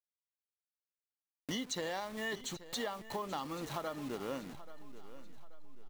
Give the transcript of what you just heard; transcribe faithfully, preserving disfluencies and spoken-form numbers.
이 재앙에 죽지 않고 남은 사람들은